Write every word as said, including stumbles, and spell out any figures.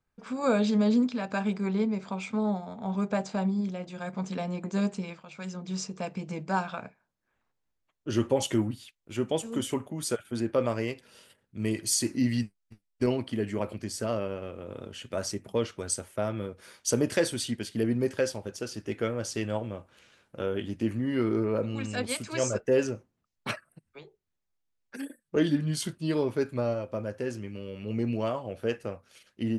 Du coup, heu, j'imagine qu'il a pas rigolé, mais franchement, en en repas de famille, il a dû raconter l'anecdote et franchement, ils ont dû se taper des barres, heu. Je pense que oui. Je pense que Oui. sur le coup, ça le faisait pas marrer, mais c'est évident qu'il a dû raconter ça, euh, je sais pas, à ses proches, quoi, à sa femme, euh, sa maîtresse aussi, parce qu'il avait une maîtresse, en fait. Ça, c'était quand même assez énorme. Euh, il était venu euh, à Vous le mon saviez soutenir tous? ma thèse. Oui. Ouais, il est venu soutenir, en fait, ma, pas ma thèse, mais mon, mon mémoire, en fait. Il